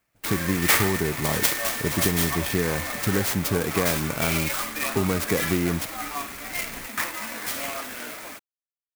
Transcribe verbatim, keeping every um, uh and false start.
to be recorded like at the beginning of this year, to listen to it again and almost get the